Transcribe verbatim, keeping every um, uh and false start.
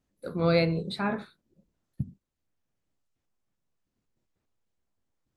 طب ما هو يعني مش عارف.